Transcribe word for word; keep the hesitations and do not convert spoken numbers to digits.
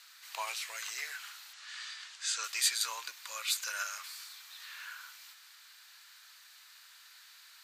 parts right here. So this is all the parts that uh,